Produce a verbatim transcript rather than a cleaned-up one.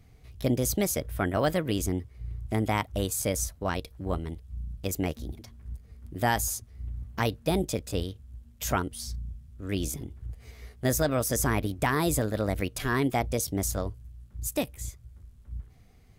can dismiss it for no other reason than that a cis white woman is making it. Thus, identity trumps reason. This liberal society dies a little every time that dismissal sticks.